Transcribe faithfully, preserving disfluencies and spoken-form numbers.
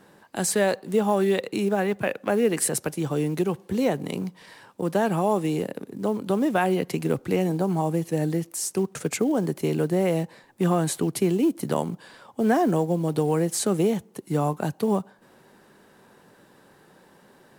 Alltså, vi har ju i varje, varje riksdagsparti har ju en gruppledning. Och där har vi, de, de är väljer till gruppledningen, de har vi ett väldigt stort förtroende till. Och det är, vi har en stor tillit till dem. Och när någon mår dåligt så vet jag att då